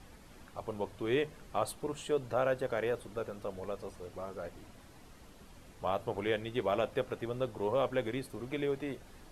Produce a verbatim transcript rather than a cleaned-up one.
आपण बघतोय अस्पृश्योद्धाराच्या कार्यात सुद्धा त्यांचा मोलाचा सहभाग आहे. महात्मा फुले यांनी जी बालहत्या प्रतिबंधक गृह आपल्या घरी सुरू केली होती